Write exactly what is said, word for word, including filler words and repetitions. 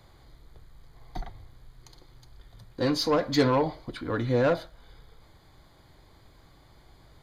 Then select General, which we already have.